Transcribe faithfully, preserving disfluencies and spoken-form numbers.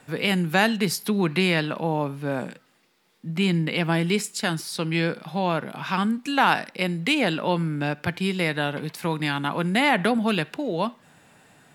En väldigt stor del av din evangelisttjänst som ju har handlat en del om partiledarutfrågningarna, och när de håller på